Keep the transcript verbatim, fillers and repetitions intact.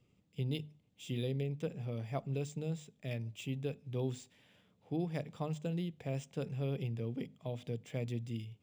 In it, she lamented her helplessness and chided those who had constantly pestered her in the wake of the tragedy.